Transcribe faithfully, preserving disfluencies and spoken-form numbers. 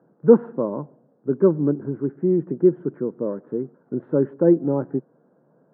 Thus far, the government has refused to give such authority, and so state knife is